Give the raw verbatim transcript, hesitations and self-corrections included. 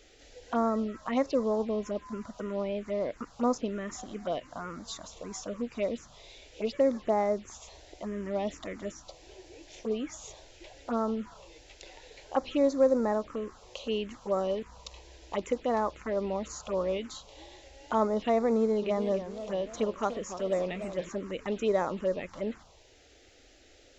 Um, I have to roll those up and put them away. They're mostly messy, but um, it's just fleece, so who cares? Here's their beds, and then the rest are just fleece. Um, up here is where the medical cage was. I took that out for more storage. Um, if I ever need it again, the, the tablecloth is still there, and I can just simply empty it out and put it back in.